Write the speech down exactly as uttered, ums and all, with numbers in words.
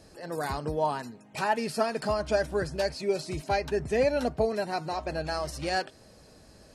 In round one, Paddy signed a contract for his next U F C fight. The date and opponent have not been announced yet.